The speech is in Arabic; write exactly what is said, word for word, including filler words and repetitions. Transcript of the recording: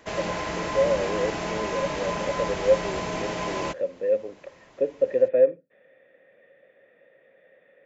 أخذ الواد وبنته وخباهم، قصة كده فاهم.